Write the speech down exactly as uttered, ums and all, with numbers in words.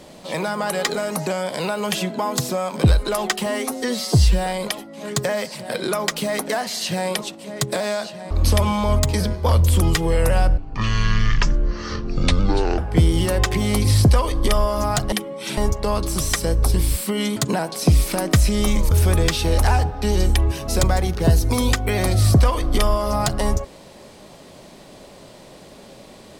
And I'm out at London, and I know she wants some, but that locate is change. Hey, that locate, that's change. Yeah, Tom is bottles where I be a piece, stole your heart and thought to set it free. Not too fatigue for the shit I did. Somebody pass me wrist, stole your heart and